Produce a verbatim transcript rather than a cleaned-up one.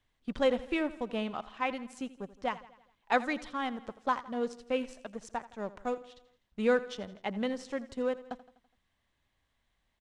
He played a fearful game of hide-and-seek with death. Every time that the flat-nosed face of the spectre approached, the urchin administered to it a